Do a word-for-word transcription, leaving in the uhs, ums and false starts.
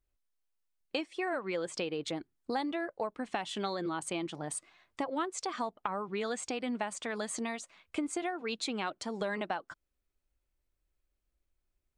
If you're a real estate agent, lender, or professional in Los Angeles that wants to help our real estate investor listeners, consider reaching out to learn about